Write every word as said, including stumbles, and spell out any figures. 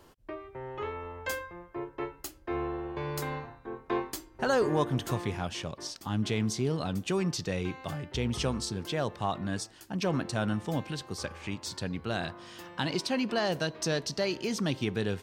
Hello and welcome to Coffee House Shots. I'm James Heal. I'm joined today by James Johnson of J L Partners and John McTernan, former political secretary to Tony Blair. And it is Tony Blair that uh, today is making a bit of